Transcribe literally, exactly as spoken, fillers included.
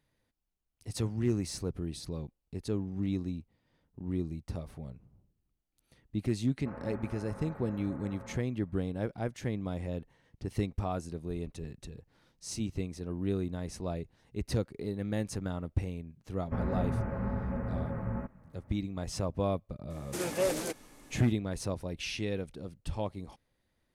it's a really slippery slope. It's a really, really tough one. Because you can, I, because I think when you when you've trained your brain, I've I've trained my head to think positively and to to see things in a really nice light. It took an immense amount of pain throughout my life, um, of beating myself up, uh, treating myself like shit, of of talking.